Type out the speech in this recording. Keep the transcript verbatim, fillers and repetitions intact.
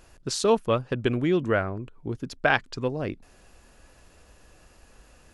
The sofa had been wheeled round with its back to the light.